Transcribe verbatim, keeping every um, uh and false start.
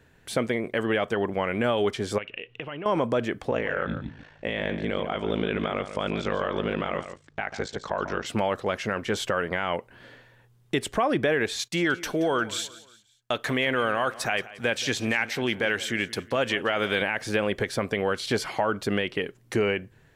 something everybody out there would want to know, which is like, if I know I'm a budget player and, you know, I have a limited amount of funds or a limited amount of access to cards or a smaller collection, or I'm just starting out, it's probably better to steer towards a commander or an archetype that's just naturally better suited to budget rather than accidentally pick something where it's just hard to make it good